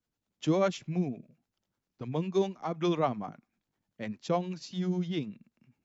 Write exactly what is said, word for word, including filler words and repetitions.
Joash Moo, Temenggong Abdul Rahman, and Chong Siew Ying.